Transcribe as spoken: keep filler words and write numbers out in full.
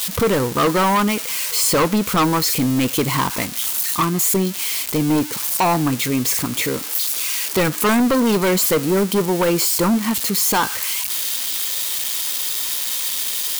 put a logo on it, Sobe Promos can make it happen. Honestly, they make all my dreams come true. They're firm believers that your giveaways don't have to suck